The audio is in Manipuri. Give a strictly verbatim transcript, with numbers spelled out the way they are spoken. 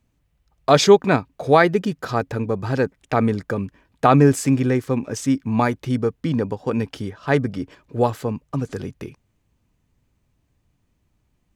ꯑꯁꯣꯛꯅ ꯈ꯭ꯋꯥꯏꯗꯒꯤ ꯈꯥ ꯊꯪꯕ ꯚꯥꯔꯠ ꯇꯥꯃꯤꯜꯀꯝ ꯇꯥꯃꯤꯜꯁꯤꯡꯒꯤ ꯂꯩꯐꯝ ꯑꯁꯤ ꯃꯥꯏꯊꯤꯕ ꯄꯤꯅꯕ ꯍꯣꯠꯅꯈꯤ ꯍꯥꯏꯕꯒꯤ ꯋꯥꯐꯝ ꯑꯃꯠꯇ ꯂꯩꯇꯦ꯫